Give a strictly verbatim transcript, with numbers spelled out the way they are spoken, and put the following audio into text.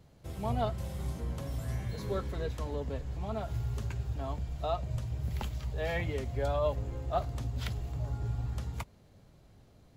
Come on up. Let's work for this one a little bit. Come on up. No, up. There you go. Up.